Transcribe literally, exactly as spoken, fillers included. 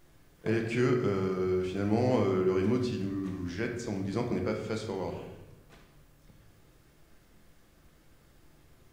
Et que euh, finalement euh, le remote il nous jette en nous disant qu'on n'est pas fast forward.